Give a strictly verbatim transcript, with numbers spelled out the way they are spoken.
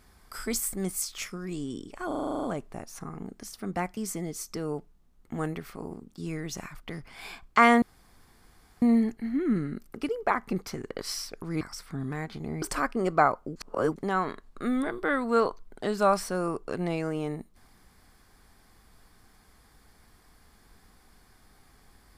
Christmas Tree. I like that song. This is from Becky's, and it's still wonderful years after. And hmm, getting back into this House for Imaginary, I was talking about, now remember Wilt is also an alien.